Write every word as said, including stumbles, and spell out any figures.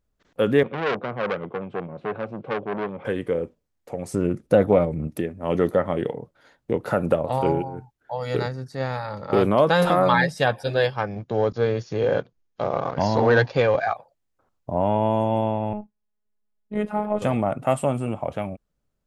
呃，另因为我刚好有两个工作嘛，所以他是透过另外一个同事带过来我们店，然后就刚好有有看到，对对哦哦，原来对是这样对，呃，然后但是马他来西亚真的很多这一些呃所谓的 哦 K O L。哦，因为他好像蛮，他算是好像